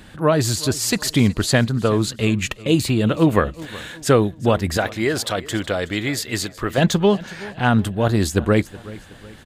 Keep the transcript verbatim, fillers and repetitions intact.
It rises to sixteen percent in those aged eighty and over. So what exactly is type two diabetes? Is it preventable? And what is the break?